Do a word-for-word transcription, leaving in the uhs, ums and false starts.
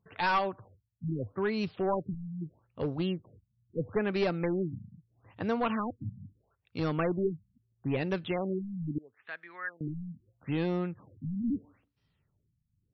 out, you know, three, four times a week. It's going to be amazing. And then what happens? You know, maybe the end of January, maybe it's February, June.